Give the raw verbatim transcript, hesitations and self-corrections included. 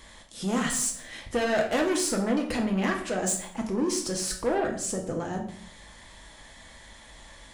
"Yes, there are ever so many coming after us, at least a score," said the lad.